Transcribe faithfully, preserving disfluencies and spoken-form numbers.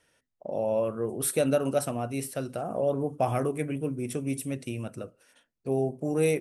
और उसके अंदर उनका समाधि स्थल था, और वो पहाड़ों के बिल्कुल बीचों बीच में थी मतलब। तो पूरे